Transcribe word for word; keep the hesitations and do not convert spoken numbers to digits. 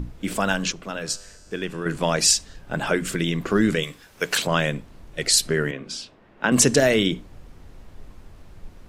your financial planners deliver advice and hopefully improving the client experience. And today,